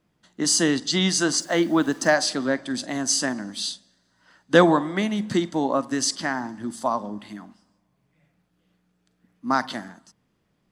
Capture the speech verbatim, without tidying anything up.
It says, Jesus ate with the tax collectors and sinners. There were many people of this kind who followed him. My kind.